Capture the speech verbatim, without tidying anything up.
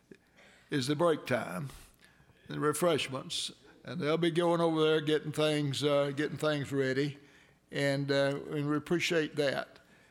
is the break time, the refreshments, and they'll be going over there getting things uh, getting things ready, and, uh, and we appreciate that.